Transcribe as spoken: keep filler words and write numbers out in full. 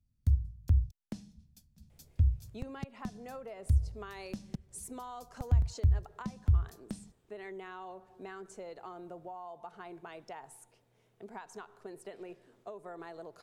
You might have noticed my small collection of icons that are now mounted on the wall behind my desk, and perhaps not coincidentally over my little